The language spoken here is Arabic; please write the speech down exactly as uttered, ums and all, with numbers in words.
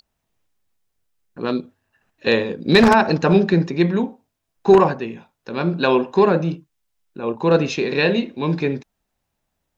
تمام. آآ منها أنت ممكن تجيب له كورة هدية، تمام، لو الكورة دي لو الكورة دي شيء غالي ممكن